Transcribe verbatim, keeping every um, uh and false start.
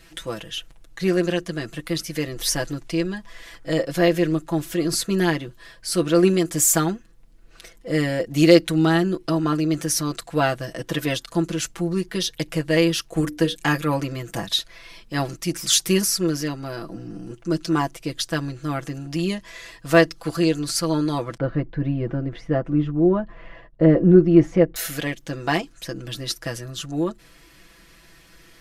horas. Queria lembrar também, para quem estiver interessado no tema, uh, vai haver uma conferência, um seminário sobre alimentação, uh, direito humano a uma alimentação adequada, através de compras públicas a cadeias curtas agroalimentares. É um título extenso, mas é uma, uma temática que está muito na ordem do dia. Vai decorrer no Salão Nobre da Reitoria da Universidade de Lisboa, uh, no dia sete de fevereiro também, portanto, mas neste caso em Lisboa.